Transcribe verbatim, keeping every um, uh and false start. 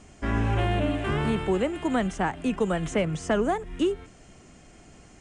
I podem començar, i comencem saludant i